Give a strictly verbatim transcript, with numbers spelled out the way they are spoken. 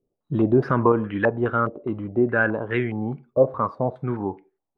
Les deux symboles du labyrinthe et du dédale réunis offrent un sens nouveau.